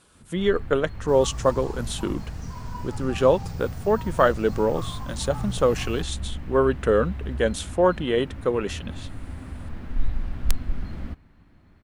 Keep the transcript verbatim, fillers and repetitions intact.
Fierce electoral struggle ensued, with the result that forty-five Liberals and seven Socialists were returned against forty-eight coalitionists.